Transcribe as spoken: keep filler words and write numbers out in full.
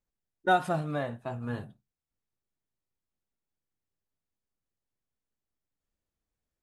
لا، فهمان فهمان.